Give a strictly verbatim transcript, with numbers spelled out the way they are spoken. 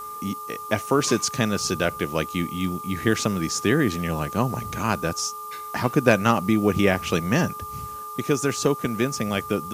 at first it's kind of seductive. Like you, you, you hear some of these theories and you're like, oh my God, that's, how could that not be what he actually meant? Because they're so convincing. Like the,